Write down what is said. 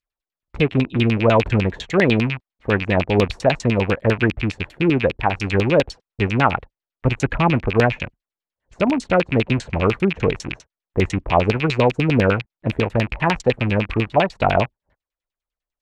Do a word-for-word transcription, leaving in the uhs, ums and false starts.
Taking eating well to an extreme, for example, obsessing over every piece of food that passes your lips, is not, but it's a common progression. Someone starts making smarter food choices. They see positive results in the mirror and feel fantastic from their improved lifestyle.